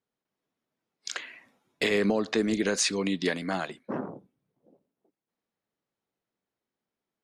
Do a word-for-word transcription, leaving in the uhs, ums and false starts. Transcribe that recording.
E molte migrazioni di animali.